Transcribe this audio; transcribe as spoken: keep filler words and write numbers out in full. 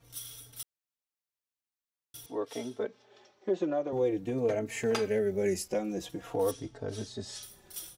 working, but here's another way to do it. I'm sure that everybody's done this before because it's just